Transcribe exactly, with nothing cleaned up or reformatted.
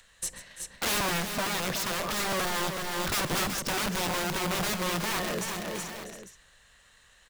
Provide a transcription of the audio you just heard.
animal force or animal complex dog or whatever it is.